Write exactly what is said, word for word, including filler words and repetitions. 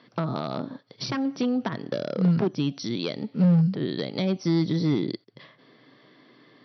呃香精版的不羁之言，嗯，对对对，那一支就是